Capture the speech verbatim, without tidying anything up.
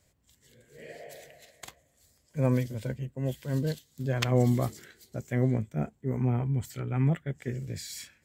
Bueno amigos, aquí como pueden ver ya la bomba la tengo montada y vamos a mostrar la marca que les